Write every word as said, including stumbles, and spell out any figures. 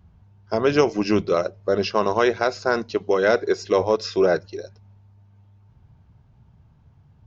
همه جا وجود دارد و نشانه‌هایی هستند که باید اصلاحات صورت گیرد.